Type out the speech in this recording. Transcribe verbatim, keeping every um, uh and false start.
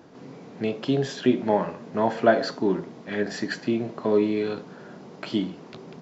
Nankin Street Mall Northlight School and sixteen Collyer Quay